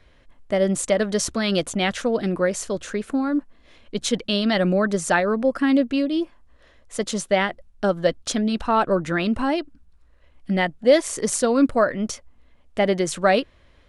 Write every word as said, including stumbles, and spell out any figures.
that instead of displaying its natural and graceful tree form, it should aim at a more desirable kind of beauty, such as that of the chimney pot or drain pipe, and that this is so important that it is right